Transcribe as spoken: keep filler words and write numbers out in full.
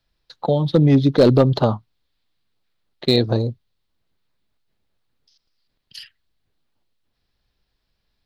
कौन सा music album था? के भाई।